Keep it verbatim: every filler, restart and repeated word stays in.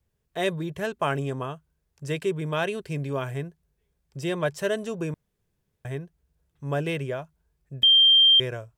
ऐं ॿीठल पाणीअ मां जेके बीमारियूं थींदियूं आहिनि जीअं मछरनि जूं बीमारियूं आहिनि, मलेरिया, वग़ैरह।